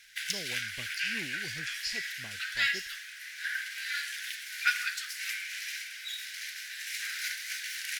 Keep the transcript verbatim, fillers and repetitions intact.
No one but you has touched my pocket.